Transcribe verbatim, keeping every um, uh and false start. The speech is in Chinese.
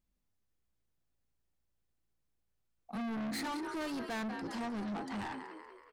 嗯，商科一般不太会淘汰。